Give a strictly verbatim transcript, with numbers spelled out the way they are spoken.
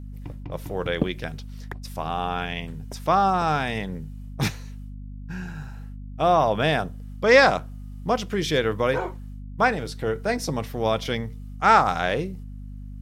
a four-day weekend. It's fine. It's fine. Oh, man. But yeah, much appreciated, everybody. My name is Kurt. Thanks so much for watching. I